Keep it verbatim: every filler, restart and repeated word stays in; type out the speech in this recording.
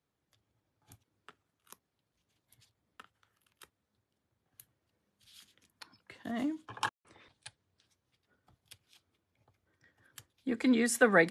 Okay. You can use the regular